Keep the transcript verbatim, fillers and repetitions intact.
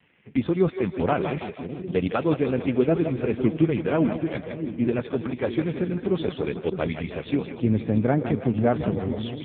Episodios temporales, derivados de la antigüedad de nuestra estructura hidráulica y de las complicaciones en el proceso de potabilización. Quienes tendrán que juzgar sobre eso.